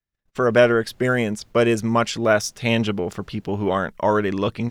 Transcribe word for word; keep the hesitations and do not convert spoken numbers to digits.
for a better experience, but is much less tangible for people who aren't already looking